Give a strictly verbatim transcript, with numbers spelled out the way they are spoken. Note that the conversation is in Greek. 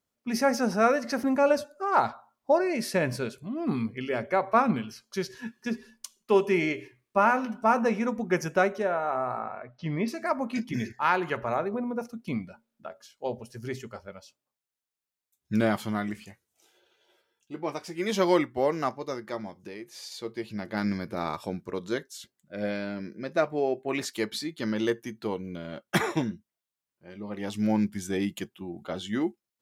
πλησιάζει τα σαράντα και ξαφνικά λες, α, ωραία οι sensors, μμμ, ηλιακά panels. Ξέρεις, ξέρεις, το ότι πάντα γύρω από γκατζετάκια κινείσαι, κάπου εκεί κινείσαι. Άλλη για παράδειγμα είναι με τα αυτοκίνητα. Εντάξει, όπως τη βρίσκει ο καθένας. Ναι, αυτό είναι αλήθεια. Λοιπόν, θα ξεκινήσω εγώ λοιπόν να πω τα δικά μου updates σε ό,τι έχει να κάνει με τα home projects. Ε, μετά από πολλή σκέψη και μελέτη των ε, λογαριασμών της ΔΕΗ και του γκαζιού,